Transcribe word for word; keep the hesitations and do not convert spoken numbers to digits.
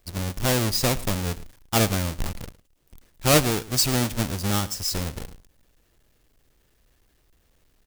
has been entirely self-funded out of my own pocket. However, this arrangement is not sustainable.